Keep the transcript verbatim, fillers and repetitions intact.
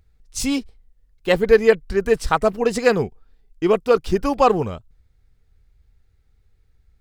ছিঃ! ক্যাফেটেরিয়ার ট্রেতে ছাতা পড়েছে কেন? এবার তো আর খেতেও পারবো না।